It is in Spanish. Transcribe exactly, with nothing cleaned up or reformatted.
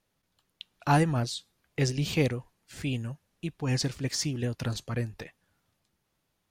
Además, es ligero, fino y puede ser flexible o transparente.